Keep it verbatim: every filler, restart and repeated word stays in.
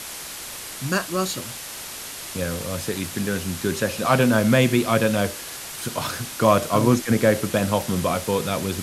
Matt Russell. Yeah, well, I said he's been doing some good sessions. I don't know. Maybe I don't know. God, I was going to go for Ben Hoffman, but I thought that was a